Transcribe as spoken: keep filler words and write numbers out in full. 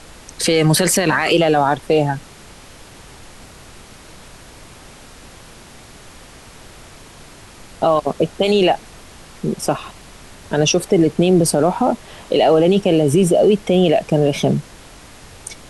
في مسلسل العائلة لو عارفاها. اه التاني لا. صح. انا شفت الاتنين بصراحة. الاولاني كان لذيذ قوي، التاني لا كان رخم.